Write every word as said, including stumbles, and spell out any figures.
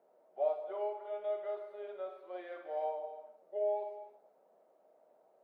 возлюбленного Сына Своего, Господа.